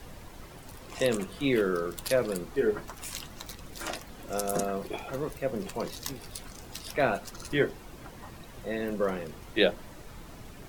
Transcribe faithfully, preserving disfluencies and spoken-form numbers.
Tim here, Kevin here. Uh, I wrote Kevin twice. Jesus. Scott here, and Brian. Yeah.